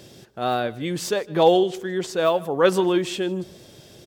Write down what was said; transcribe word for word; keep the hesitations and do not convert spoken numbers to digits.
Uh, if you set goals for yourself, a resolution